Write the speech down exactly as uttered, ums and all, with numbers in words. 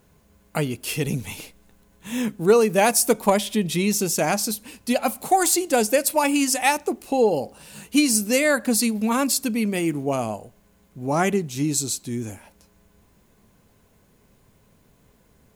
Are you kidding me? Really, that's the question Jesus asks? Of course he does. That's why he's at the pool. He's there because he wants to be made well. Why did Jesus do that?